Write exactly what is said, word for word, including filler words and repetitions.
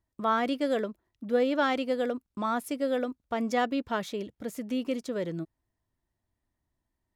വാരികകളും ദ്വൈവാരികകളും മാസികകളും പഞ്ചാബി ഭാഷയിൽ പ്രസിദ്ധീകരിച്ചുവരുന്നു.